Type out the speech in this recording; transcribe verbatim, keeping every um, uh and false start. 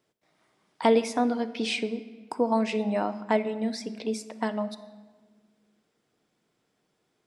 Alexandre Pichou court en junior à l'Union cycliste Alençon.